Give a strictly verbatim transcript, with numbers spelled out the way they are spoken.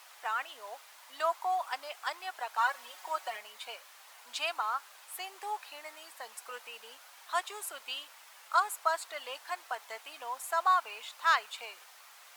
પ્રાણીઓ, લોકો અને અન્ય પ્રકારની કોતરણી છે, જેમાં સિંધુ ખીણની સંસ્કૃતિની હજુ સુધી અસ્પષ્ટ લેખન પદ્ધતિનો સમાવેશ થાય છે.